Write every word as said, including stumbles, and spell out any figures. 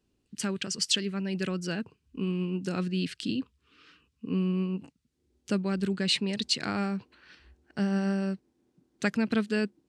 cały czas ostrzeliwanej drodze do Awdijiwki. To była druga śmierć, a e, tak naprawdę